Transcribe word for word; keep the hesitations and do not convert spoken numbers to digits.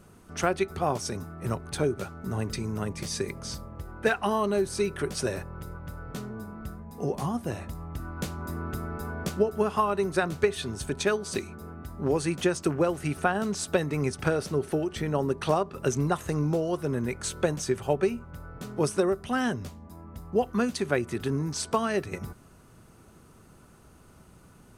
Tragic passing in October nineteen ninety-six. There are no secrets there. Or are there? What were Harding's ambitions for Chelsea? Was he just a wealthy fan spending his personal fortune on the club as nothing more than an expensive hobby? Was there a plan? What motivated and inspired him?